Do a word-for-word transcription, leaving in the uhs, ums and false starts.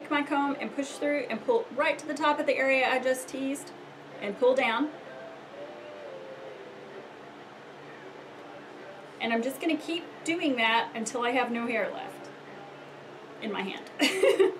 Take my comb and push through and pull right to the top of the area I just teased and pull down. And I'm just going to keep doing that until I have no hair left in my hand.